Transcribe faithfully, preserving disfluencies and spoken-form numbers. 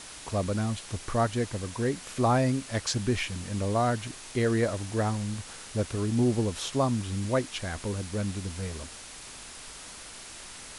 Club announced the project of a great flying exhibition in a large area of ground that the removal of slums in Whitechapel had rendered available.